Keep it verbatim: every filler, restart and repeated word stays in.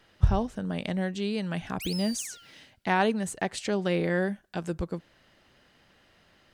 health and my energy and my happiness, adding this extra layer of the Book of